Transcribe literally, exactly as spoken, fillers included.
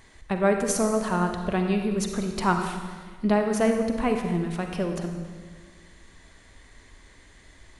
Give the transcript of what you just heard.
I rode the sorrel hard, but I knew he was pretty tough, and I was able to pay for him if I killed him.